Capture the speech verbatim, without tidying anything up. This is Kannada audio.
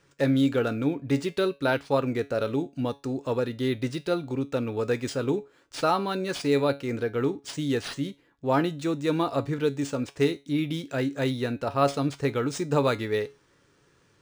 ಎಂಇಗಳನ್ನು ಡಿಜಿಟಲ್ ಪ್ಲಾಟ್ಫಾರ್ಮ್ಗೆ ತರಲು ಮತ್ತು ಅವರಿಗೆ ಡಿಜಿಟಲ್ ಗುರುತನ್ನು ಒದಗಿಸಲು ಸಾಮಾನ್ಯ ಸೇವಾ ಕೇಂದ್ರಗಳು ಸಿಎಸ್ಸಿ, ವಾಣಿಜ್ಯೋದ್ಯಮ ಅಭಿವೃದ್ಧಿ ಸಂಸ್ಥೆ ಇಡಿಐಐ ಯಂತಹ ಸಂಸ್ಥೆಗಳು ಸಿದ್ಧವಾಗಿವೆ.